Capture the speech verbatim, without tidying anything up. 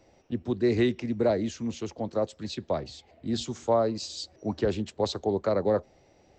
e poder reequilibrar isso nos seus contratos principais. Isso faz com que a gente possa colocar agora